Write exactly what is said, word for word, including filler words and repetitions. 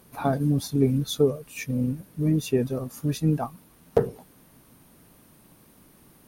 台穆斯林社群威胁着复兴党。